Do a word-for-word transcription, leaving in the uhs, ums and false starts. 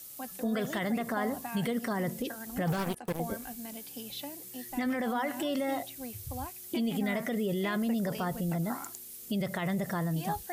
உங்கள் கடந்த கால நிகழ்காலத்தை பிரபாவிக்கிறது. நம்மளோட வாழ்க்கையில இன்னைக்கு நடக்கிறது எல்லாமே நீங்க பாத்தீங்கன்னா இந்த கடந்த காலம்தான்.